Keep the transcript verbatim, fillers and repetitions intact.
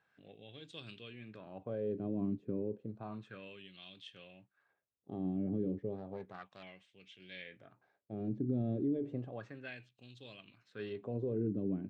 我我会做很多运动，我会打网球、乒乓球、羽毛球，嗯，然后有时候还会打高尔夫之类的。嗯，这个因为平常我现在工作了嘛，所以工作日的晚